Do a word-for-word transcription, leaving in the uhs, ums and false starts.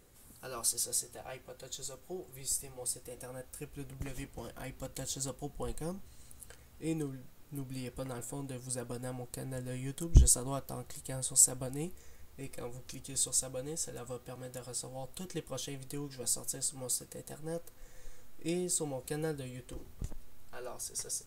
Alors c'est ça, c'était iPod Touch S E Pro. Visitez mon site internet w w w point i pod touch s e pro point com et n'oubliez pas dans le fond de vous abonner à mon canal de YouTube juste à droite en cliquant sur s'abonner. Et quand vous cliquez sur s'abonner, cela va permettre de recevoir toutes les prochaines vidéos que je vais sortir sur mon site internet et sur mon canal de YouTube. Alors c'est ça, c'est